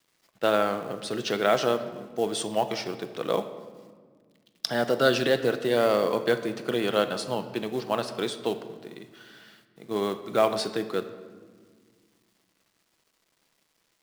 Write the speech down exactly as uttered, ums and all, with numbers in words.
tą absoliučią grąžą po visų mokesčių ir taip toliau. Tada žiūrėti, ar tie objektai tikrai yra, nes nu, pinigų žmonės tikrai sutaupo. Tai jeigu gaunasi taip, kad